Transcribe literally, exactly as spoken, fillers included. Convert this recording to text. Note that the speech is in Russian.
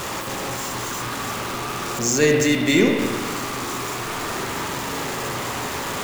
The дебил?